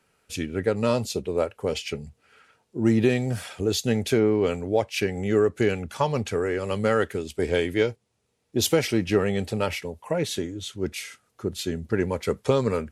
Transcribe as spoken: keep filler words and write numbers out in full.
To get an answer to that question. Reading, listening to, and watching European commentary on America's behavior, especially during international crises, which could seem pretty much a permanent